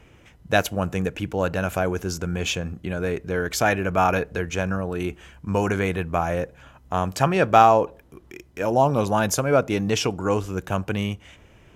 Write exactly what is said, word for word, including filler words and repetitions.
That's one thing that people identify with is the mission. You know, they, they're excited about it. They're generally motivated by it. Um, tell me about, along those lines, tell me about the initial growth of the company